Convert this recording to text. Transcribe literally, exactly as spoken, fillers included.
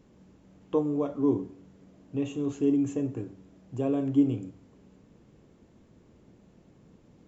Tong Watt Road National Sailing Centre Jalan Geneng